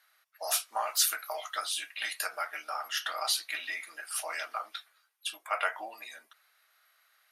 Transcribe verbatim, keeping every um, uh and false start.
Oftmals wird auch das südlich der Magellanstraße gelegene Feuerland zu Patagonien.